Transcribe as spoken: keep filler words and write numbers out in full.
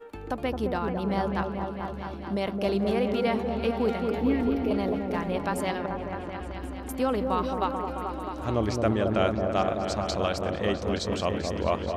Mutta Pegida on nimeltä. Merkelin mielipide ei kuitenkaan ollut kenellekään epäselvä. Se oli vahva. Hän oli sitä mieltä, että saksalaisten ei tulisi osallistua